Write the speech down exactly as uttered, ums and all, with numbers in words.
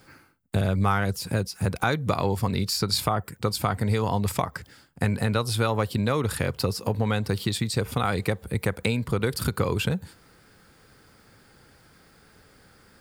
Uh, maar het, het, het uitbouwen van iets, dat is vaak, dat is vaak een heel ander vak. En, en dat is wel wat je nodig hebt. Dat op het moment dat je zoiets hebt van... nou, ik heb, ik heb één product gekozen...